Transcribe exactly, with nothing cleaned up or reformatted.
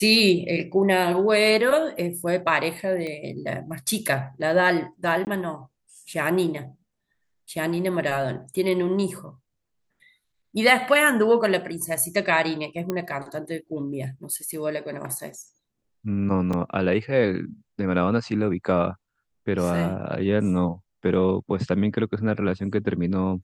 Sí, el Kun Agüero eh, fue pareja de la más chica, la Dal, Dalma no, Giannina, Giannina Maradona. Tienen un hijo. Y después anduvo con la princesita Karina, que es una cantante de cumbia. No sé si vos la conoces. No, no, a la hija del- de Maradona sí la ubicaba, pero Sí. a, a ella no. Pero pues también creo que es una relación que terminó